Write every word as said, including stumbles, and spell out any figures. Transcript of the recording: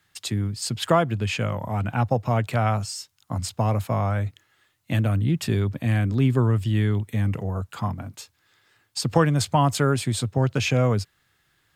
to subscribe to the show on Apple Podcasts, on Spotify, and on YouTube, and leave a review and or comment. Supporting the sponsors who support the show is